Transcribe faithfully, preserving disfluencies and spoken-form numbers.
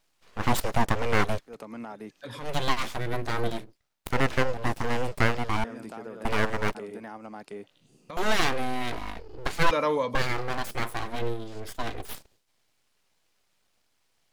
وحشني كده، طمنا عليك. كده طمنا عليك. الحمد لله يا حبيبي، انت عامل ايه؟ انا الحمد لله تمام. انت عامل ايه؟ الايام دي كده والدنيا عامله معاك ايه؟ الدنيا عامله معاك ايه؟ والله يعني بحاول اروق بقى، عمال اسمع في اغاني مش طايق نفسي.